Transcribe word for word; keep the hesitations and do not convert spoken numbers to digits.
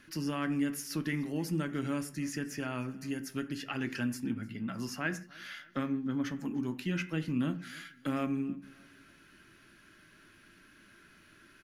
sozusagen jetzt zu den Großen da gehörst, die es jetzt ja, die jetzt wirklich alle Grenzen übergehen. Also das heißt, ähm, wenn wir schon von Udo Kier sprechen, ne, ähm,